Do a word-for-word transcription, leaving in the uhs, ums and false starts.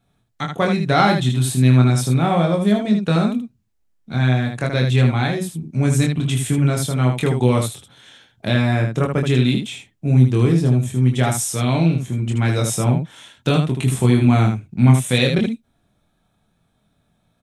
a qualidade do cinema nacional ela vem aumentando é, cada dia mais. Um exemplo de filme nacional que eu gosto é Tropa de Elite um e dois, é um filme de ação, um filme de mais ação, tanto que foi uma, uma febre.